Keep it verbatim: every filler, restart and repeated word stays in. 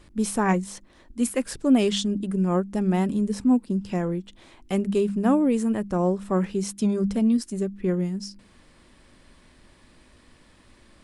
Besides, this explanation ignored the man in the smoking carriage and gave no reason at all for his simultaneous disappearance.